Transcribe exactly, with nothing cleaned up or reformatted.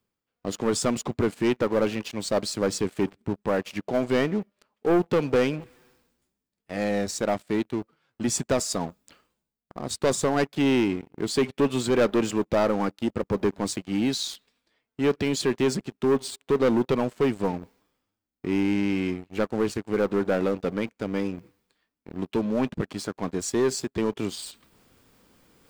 Nós conversamos com o prefeito, agora a gente não sabe se vai ser feito por parte de convênio ou também é, será feito licitação. A situação é que eu sei que todos os vereadores lutaram aqui para poder conseguir isso e eu tenho certeza que todos, toda a luta não foi vão. E já conversei com o vereador Darlan também, que também lutou muito para que isso acontecesse. Tem outros